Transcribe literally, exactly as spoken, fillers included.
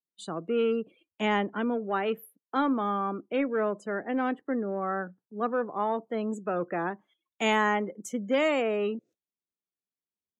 shall be. And I'm a wife, a mom, a realtor, an entrepreneur, lover of all things Boca. And today